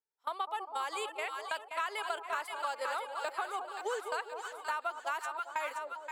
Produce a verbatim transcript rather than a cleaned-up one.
हम अपन मालिक के तत्काले बर्खास्त क देलहुं, जखन ओ फूल सँ ताबक गाछ उखाड़ि